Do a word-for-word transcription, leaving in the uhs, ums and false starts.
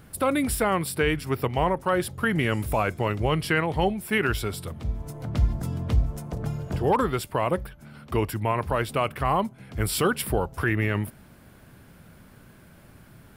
Stunning soundstage with the Monoprice Premium five point one channel home theater system. To order this product, go to monoprice dot com and search for Premium